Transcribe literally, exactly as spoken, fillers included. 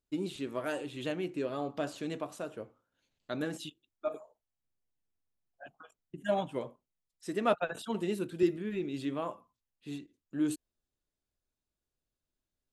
Tennis, j'ai vra- j'ai jamais été vraiment passionné par ça, tu vois. Ah, même si c'est différent, tu vois. C'était ma passion, le tennis, au tout début, mais j'ai vraiment. j'ai- Le